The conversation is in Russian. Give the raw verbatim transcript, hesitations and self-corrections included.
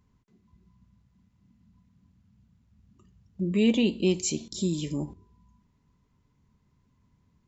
убери эти киеву